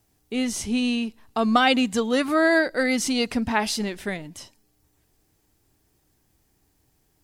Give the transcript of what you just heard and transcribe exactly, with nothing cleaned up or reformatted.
Is he a mighty deliverer, or is he a compassionate friend?